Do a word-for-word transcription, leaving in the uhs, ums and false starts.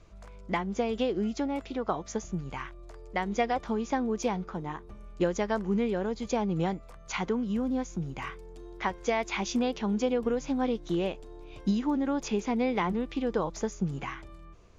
남자에게 의존할 필요가 없었습니다. 남자가 더 이상 오지 않거나 여자가 문을 열어주지 않으면 자동 이혼이었습니다. 각자 자신의 경제력으로 생활했기에 이혼으로 재산을 나눌 필요도 없었습니다.